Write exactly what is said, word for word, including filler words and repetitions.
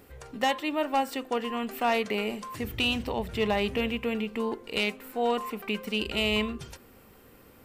That rumor was recorded on Friday, fifteenth of July twenty twenty-two at four fifty-three a m